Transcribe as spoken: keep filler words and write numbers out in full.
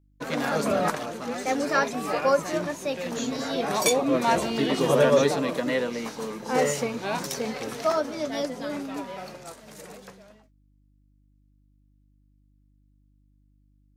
Der muss auch die Goldführersäcke hier nach oben machen. Die liggen voor nooit zo'n kaneren liggen. Ah, sim. Sim.